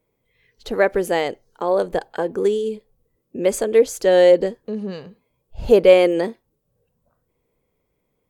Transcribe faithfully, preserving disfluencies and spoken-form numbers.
to represent all of the ugly, misunderstood, mm-hmm. hidden,